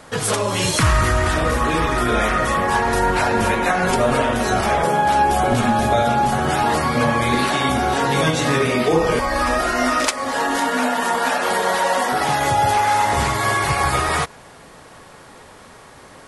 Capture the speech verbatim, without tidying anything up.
mereka banyak usaha memiliki image dari voter.